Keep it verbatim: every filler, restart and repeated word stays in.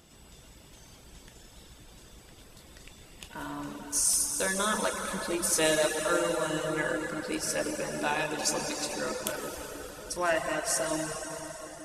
Um, they're not like a complete set of Irwin or a complete set of Bandai, they're just like extra. That's why I have some